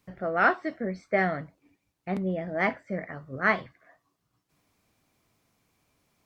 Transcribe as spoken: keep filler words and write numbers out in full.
the Philosopher's Stone, and the Elixir of Life.